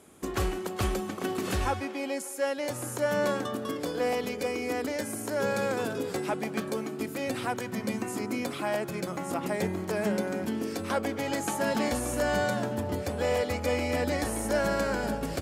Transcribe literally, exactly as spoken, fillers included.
حبيبي لسه لسه ليالي جايه لسه، حبيبي كنت فين حبيبي من سنين حياتي ناقصه حته، حبيبي لسه لسه ليالي جايه لسه.